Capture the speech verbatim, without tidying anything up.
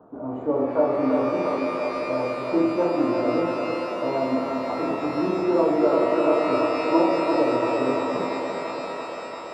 I'm sure the crowd can know uh, big jumping together. Um, I think it's a really good idea to get up to